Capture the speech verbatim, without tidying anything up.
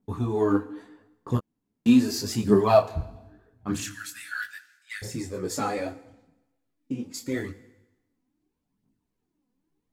who were close to Jesus as he grew up, I'm sure as they heard that, yes, he's the Messiah, he experienced